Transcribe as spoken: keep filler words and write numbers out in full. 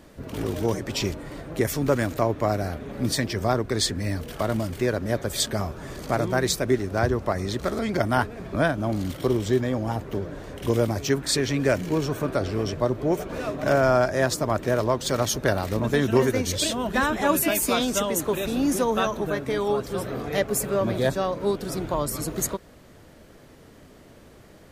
Eu vou repetir, que é fundamental para incentivar o crescimento, para manter a meta fiscal, para dar estabilidade ao país e para não enganar, não é? Não produzir nenhum ato governativo que seja enganoso ou vantajoso para o povo. Uh, esta matéria logo será superada, eu não tenho dúvida disso. É o suficiente o PiscoFins ou, ou vai ter outros, é possivelmente é? outros impostos? O Pisco...